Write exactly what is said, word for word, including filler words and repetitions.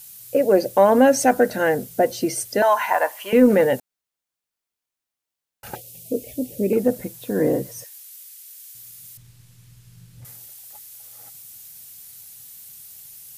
It was almost supper time, but she still had a few minutes. Look how pretty the picture is.